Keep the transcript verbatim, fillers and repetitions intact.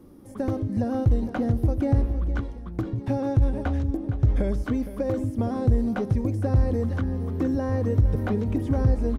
Stop loving, can't forget her. Her sweet face smiling, get you excited, delighted, the feeling keeps rising.